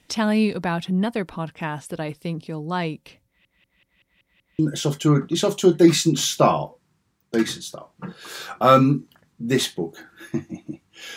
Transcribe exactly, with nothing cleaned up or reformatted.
tell you about another podcast that I think you'll like. It's off to a, it's off to a decent start. Decent start. Um, this book.